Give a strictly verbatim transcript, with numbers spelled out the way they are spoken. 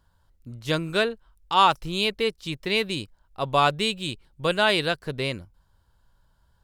जंगल हाथियें ते चित्तरें दी अबादी गी बनाई रखदे न।